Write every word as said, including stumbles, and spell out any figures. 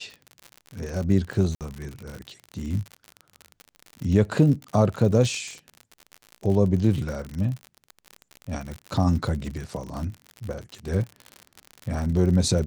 veya bir kızla bir erkek diyeyim, yakın arkadaş olabilirler mi? Yani kanka gibi falan belki de. Yani böyle mesela